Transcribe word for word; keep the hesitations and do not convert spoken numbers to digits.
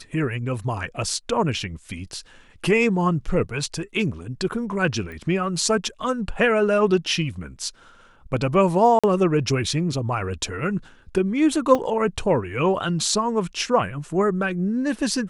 hearing of my astonishing feats, came on purpose to England to congratulate me on such unparalleled achievements. But above all other rejoicings on my return, the musical oratorio and song of triumph were magnificent